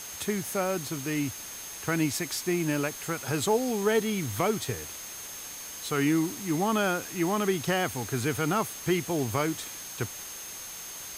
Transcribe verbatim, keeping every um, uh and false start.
two-thirds of the twenty sixteen electorate has already voted. So you, you want to you want to be careful, because if enough people vote to